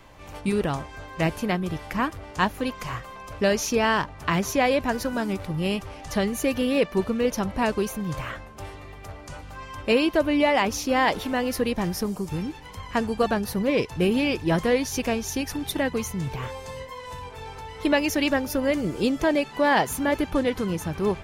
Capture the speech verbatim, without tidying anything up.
유럽, 라틴 아메리카, 아프리카, 러시아, 아시아의 방송망을 통해 전 세계에 복음을 전파하고 있습니다. 에이더블유알 아시아 희망의 소리 방송국은 한국어 방송을 매일 여덟 시간씩 송출하고 있습니다. 희망의 소리 방송은 인터넷과 스마트폰을 통해서도